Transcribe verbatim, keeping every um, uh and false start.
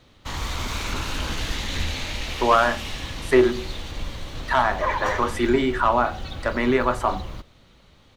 ตัวซีใช่แต่ตัวซีรีส์เขาอะจะไม่เรียกว่าซอม